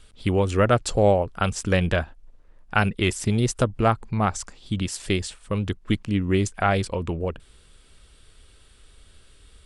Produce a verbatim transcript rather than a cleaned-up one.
He was rather tall and slender, and a sinister black mask hid his face from the quickly raised eyes of the warden.